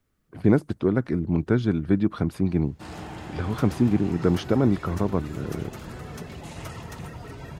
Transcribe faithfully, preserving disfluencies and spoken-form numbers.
في ناس بتقول لك المونتاج الفيديو ب خمسين جنيه. اللي هو خمسين جنيه ده مش تمن الكهرباء ال-